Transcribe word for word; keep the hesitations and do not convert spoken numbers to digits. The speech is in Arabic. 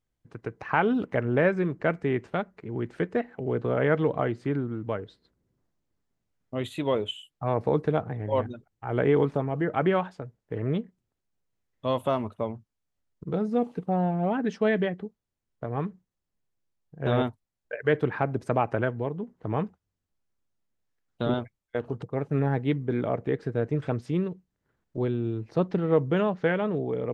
تتحل كان لازم كارت يتفك ويتفتح ويتغير له اي سي البايوس. اي سي بايوس. اه فقلت لا الحوار يعني، ده. على ايه؟ قلت اما ابيع ابيعه احسن، فاهمني؟ اه فاهمك طبعا. بالظبط. فبعد شويه بعته. تمام. آه تمام. بعته لحد ب سبعة آلاف برضو. تمام. تمام. وكنت قررت ان انا هجيب الار تي اكس ثلاثين خمسين، والستر ربنا فعلا